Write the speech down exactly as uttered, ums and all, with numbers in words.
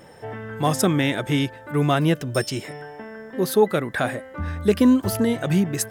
मौसम में अभी रूमानियत बची है। वो सोकर उठा है, लेकिन उसने अभी बिस्तर